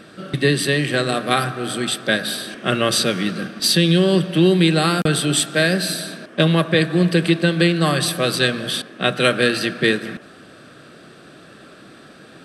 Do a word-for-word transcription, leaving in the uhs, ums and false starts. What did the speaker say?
e deseja lavar-nos os pés, a nossa vida. Senhor, tu me lavas os pés? É uma pergunta que também nós fazemos através de Pedro.